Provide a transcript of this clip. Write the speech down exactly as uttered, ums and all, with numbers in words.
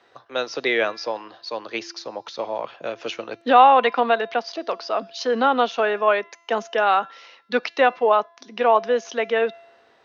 Men så det är ju en sån, sån risk som också har eh, försvunnit. Ja, och det kom väldigt plötsligt också. Kina annars har ju varit ganska duktiga på att gradvis lägga ut